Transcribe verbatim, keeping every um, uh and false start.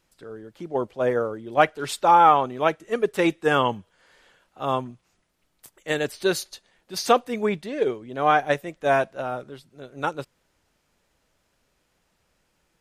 or your keyboard player, or you like their style and you like to imitate them. Um, and it's just just something we do. You know, I, I think that uh, there's not necessarily